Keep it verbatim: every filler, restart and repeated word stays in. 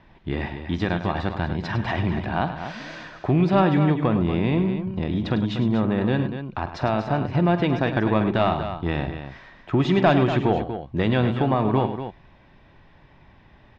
예, 이제라도 아셨다니 참 다행입니다. 공사육육 번님, 예, 이천이십 년에는 아차산 해맞이 행사에 가려고 합니다. 예, 조심히 다녀오시고 내년 소망으로